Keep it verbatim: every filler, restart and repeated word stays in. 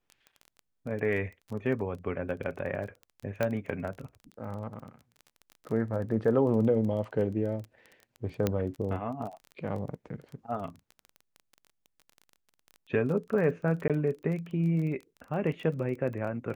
अरे, मुझे बहुत बुरा लगा था यार, ऐसा नहीं करना था। हाँ, कोई बात नहीं, चलो उन्होंने माफ कर दिया ऋषभ भाई को। हाँ क्या बात है। हाँ। चलो तो ऐसा कर लेते हैं कि हाँ, ऋषभ भाई का ध्यान तो